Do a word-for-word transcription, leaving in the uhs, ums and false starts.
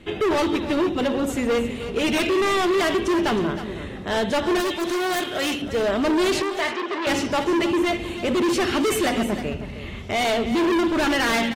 অল্প একটু মানে বলছি যে এই রেটিনা আমি আগে চিনতাম না। যখন আমি প্রথমবার ওই আমার মেয়ের সাথে চারজনকে নিয়ে আসি তখন দেখি যে এদের ইসে হাদিস লেখা থাকে, বিভিন্ন পুরাণের আয়াত